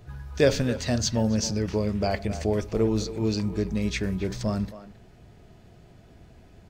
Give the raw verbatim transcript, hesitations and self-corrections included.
definite tense moments, and they're going back and forth, but it was it was in good nature and good fun.